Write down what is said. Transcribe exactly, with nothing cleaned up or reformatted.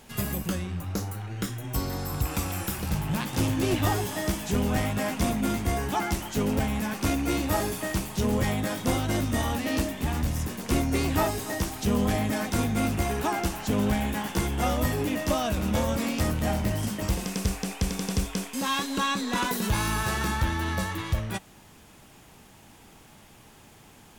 People play. Give me hope, Joanna, give me hope, Joanna, give me hope, Joanna, for the morning comes. Give me hope, Joanna, give me hope, Joanna, oh, before the morning comes. La la la la.